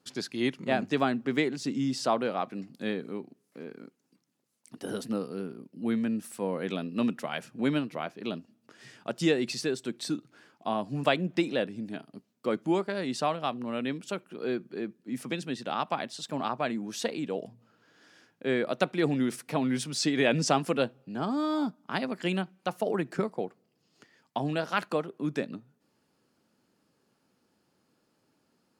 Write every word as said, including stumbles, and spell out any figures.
det skete. Men... Ja, det var en bevægelse i Saudi-Arabien. Øh, øh, der hedder sådan noget øh, Women for et eller andet, noget med Drive. Women on Drive, et eller andet. Og de har eksisteret et stykke tid, og hun var ikke en del af det, hende her. Går i burka i Saudi-Arabien, hun er dem, så øh, øh, i forbindelse med sit arbejde, så skal hun arbejde i U S A i et år. Øh, og der bliver hun jo, kan hun ligesom se det andet samfund, der, nå, ej, hvor griner, der får det et kørekort. Og hun er ret godt uddannet.